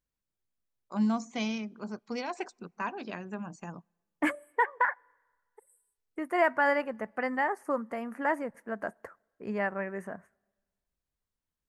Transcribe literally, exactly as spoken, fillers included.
O no sé, o sea, ¿pudieras explotar o ya es demasiado? Sí estaría padre que te prendas, fum, te inflas y explotas tú. Y ya regresas.